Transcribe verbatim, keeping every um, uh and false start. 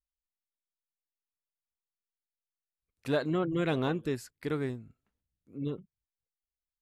Cla no, no eran antes, creo que no.